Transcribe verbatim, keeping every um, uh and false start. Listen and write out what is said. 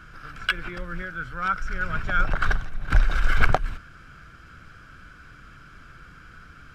I'm just going to be over here. There's rocks here. Watch out.